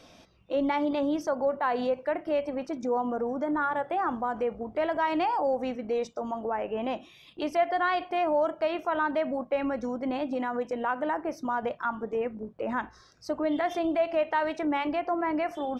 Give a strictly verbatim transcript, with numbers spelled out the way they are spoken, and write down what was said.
इन्ना ही नहीं सगों ढाई एकड़ खेत विच जो अमरूद अनार अते अंबां दे बूटे लगाए ने वो भी विदेश तो मंगवाए गए ने। इसे तरह इत्थे होर कई फलों के बूटे मौजूद ने जिन्हां विच अलग अलग किस्मां दे अंब दे बूटे हैं। सुखविंदर सिंह दे खेतां विच महंगे तो महंगे फ्रूट